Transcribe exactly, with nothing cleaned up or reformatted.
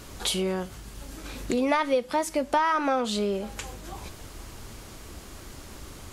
Il n'avait presque pas à manger.